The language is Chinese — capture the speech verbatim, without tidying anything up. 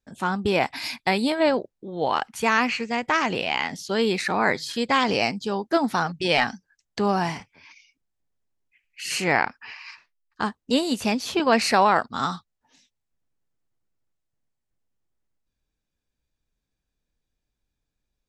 很方便。呃，因为我家是在大连，所以首尔去大连就更方便。对，是啊，您以前去过首尔吗？